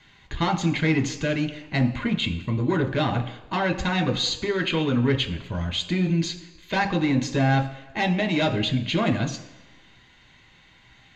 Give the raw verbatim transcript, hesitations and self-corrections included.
Concentrated study and preaching from the Word of God are a time of spiritual enrichment for our students, faculty and staff, and many others who join us